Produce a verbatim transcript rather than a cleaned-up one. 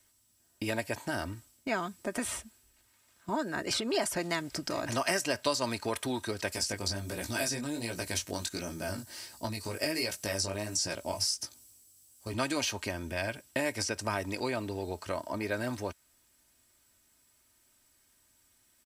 Ilyeneket nem? Ja, tehát ez honnan? És mi az, hogy nem tudod? Na ez lett az, amikor túlköltekeztek az emberek. Na ez egy nagyon érdekes pont különben, amikor elérte ez a rendszer azt, hogy nagyon sok ember elkezdett vágyni olyan dolgokra, amire nem volt